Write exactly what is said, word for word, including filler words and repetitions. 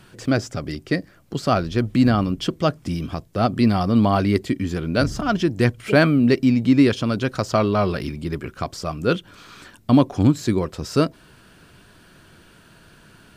Etmez tabii ki. Bu sadece binanın, çıplak diyeyim hatta, binanın maliyeti üzerinden sadece depremle ilgili yaşanacak hasarlarla ilgili bir kapsamdır. Ama konut sigortası